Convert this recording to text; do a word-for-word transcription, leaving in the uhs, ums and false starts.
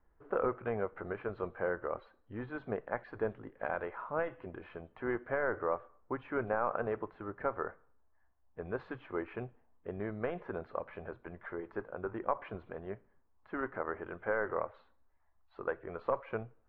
With the opening of permissions on paragraphs, users may accidentally add a hide condition to a paragraph which you are now unable to recover. In this situation, a new maintenance option has been created under the Options menu to recover hidden paragraphs. Selecting this option